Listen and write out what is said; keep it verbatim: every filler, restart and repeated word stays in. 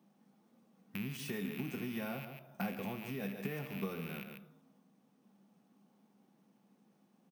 Michel Boudria a grandi à Terrebonne.